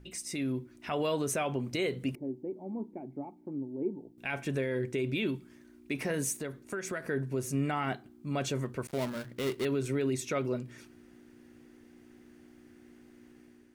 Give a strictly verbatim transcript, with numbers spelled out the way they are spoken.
speaks to how well this album did, because they almost got dropped from the label after their debut, because their first record was not much of a performer. It, it was really struggling.